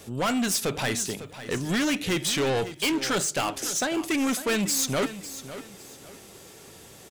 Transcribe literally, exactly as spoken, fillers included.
Wonders for pacing. It really keeps your interest up. Same thing with when Snoke